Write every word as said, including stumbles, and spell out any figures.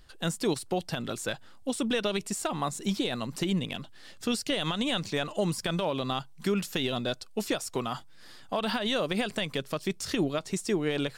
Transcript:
en stor sporthändelse, och så bläddrar vi tillsammans igenom tidningen. För hur skrev man egentligen om skandalerna, guldfirandet och fiaskorna? Ja, det här gör vi helt enkelt för att vi tror att historielektioner